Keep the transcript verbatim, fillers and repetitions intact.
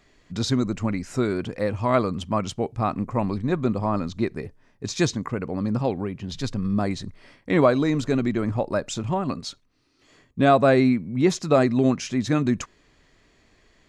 December the twenty-third at Highlands Motorsport Park in Cromwell. If you've never been to Highlands, get there. It's just incredible. I mean, the whole region is just amazing. Anyway, Liam's going to be doing hot laps at Highlands. Now, they yesterday launched, he's going to do